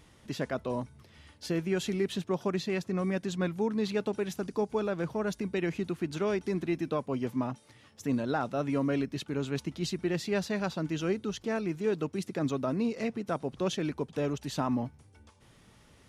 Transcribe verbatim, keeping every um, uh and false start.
τοις εκατό. Σε δύο συλλήψεις προχώρησε η αστυνομία της Μελβούρνης για το περιστατικό που έλαβε χώρα στην περιοχή του Φιτζρόι την Τρίτη το απόγευμα. Στην Ελλάδα, δύο μέλη της πυροσβεστικής υπηρεσίας έχασαν τη ζωή τους και άλλοι δύο εντοπίστηκαν ζωντανοί έπειτα από πτώση ελικοπτέρου στη Σάμο.